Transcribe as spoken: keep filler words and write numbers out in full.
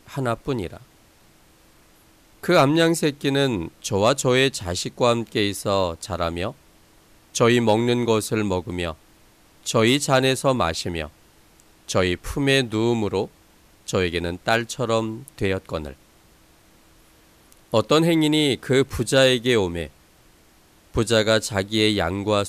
하나뿐이라. 그 암양 새끼는 저와 저의 자식과 함께 있어 자라며 저희 먹는 것을 먹으며 저희 잔에서 마시며 저희 품에 누움으로 저에게는 딸처럼 되었거늘. 어떤 행인이 그 부자에게 오매 부자가 자기의 양과